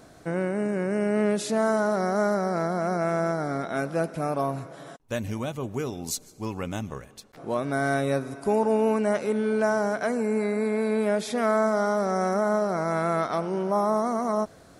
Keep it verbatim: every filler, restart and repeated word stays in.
شاء ذكره. Then whoever wills will remember it. وما يذكرون إلا أن يشاء الله.